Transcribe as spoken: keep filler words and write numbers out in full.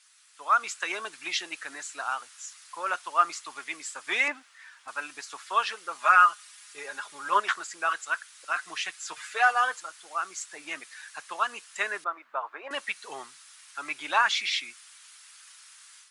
התורה מסתיימת בלי שניכנס לארץ. כל התורה מסתובבים מסביב, אבל בסופו של דבר אנחנו לא נכנסים לארץ, רק, רק משה צופה על הארץ והתורה מסתיימת. התורה ניתנת במדבר, והנה פתאום המגילה השישית